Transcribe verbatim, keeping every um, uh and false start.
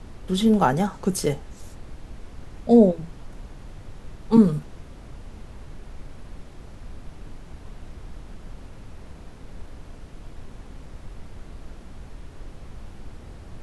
누시는 거 아니야? 그치? 어, 응.